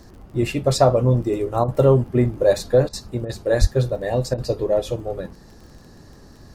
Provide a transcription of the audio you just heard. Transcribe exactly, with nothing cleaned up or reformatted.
I així passaven un dia i un altre omplint bresques i més bresques de mel sense aturar-se un moment.